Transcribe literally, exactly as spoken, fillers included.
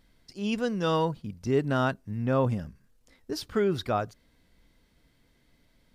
even though he did not know him. This proves God's